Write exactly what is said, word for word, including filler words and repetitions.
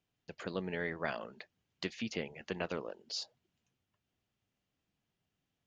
the preliminary round, defeating the Netherlands.